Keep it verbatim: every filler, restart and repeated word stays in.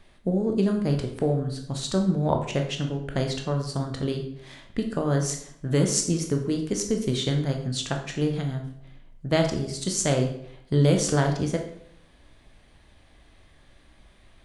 All elongated forms are still more objectionable placed horizontally because this is the weakest position they can structurally have. That is to say, less light is at